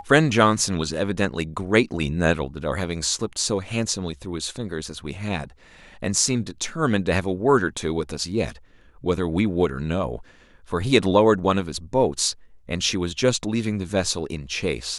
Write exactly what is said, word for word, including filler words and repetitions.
Friend Johnson was evidently greatly nettled at our having slipped so handsomely through his fingers as we had, and seemed determined to have a word or two with us yet, whether we would or no, for he had lowered one of his boats, and she was just leaving the vessel in chase.